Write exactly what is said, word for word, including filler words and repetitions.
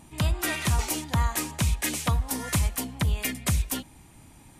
年年好运来，你风舞太平面。